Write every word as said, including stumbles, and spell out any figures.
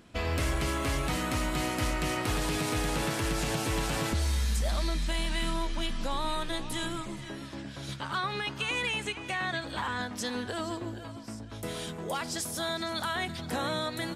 Tell me, baby, what we gonna do? I'll make it easy, got a lot to lose. Watch the sunlight coming